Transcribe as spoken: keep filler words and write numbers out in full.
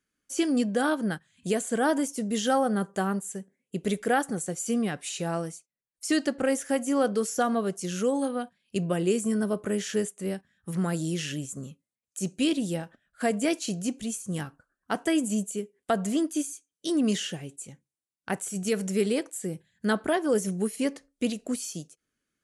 Совсем недавно я с радостью бежала на танцы и прекрасно со всеми общалась. Все это происходило до самого тяжелого и болезненного происшествия в моей жизни. Теперь я ходячий депрессняк. Отойдите, подвиньтесь и не мешайте. Отсидев две лекции, направилась в буфет перекусить.